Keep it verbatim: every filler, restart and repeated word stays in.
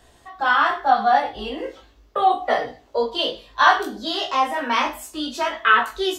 Car cover in total. Okay, अब ये as a maths teacher आपकी